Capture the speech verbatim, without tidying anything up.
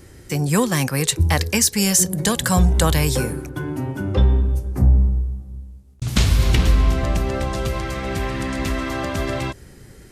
In your language at s b s dot com dot a u.